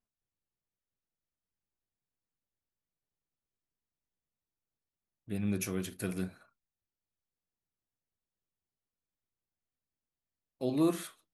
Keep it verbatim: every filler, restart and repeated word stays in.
Benim de çok acıktırdı. Olur.